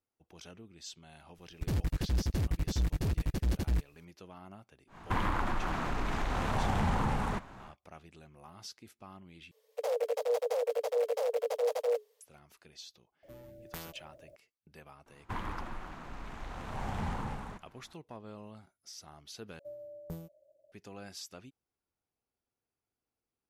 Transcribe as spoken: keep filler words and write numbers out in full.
o pořadu, kdy jsme hovořili o křesťanově svobodě, která je limitována, tedy a pravidlem lásky v Pánu Ježíši strán v Kristu. Je to začátek deváté kapitoly. Apoštol Pavel sám sebe v kapitole staví